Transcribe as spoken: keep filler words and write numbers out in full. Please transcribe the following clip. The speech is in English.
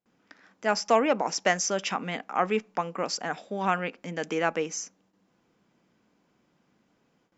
there are story about Spencer Chapman Ariff Bongso and Ho Rih Hwa in the database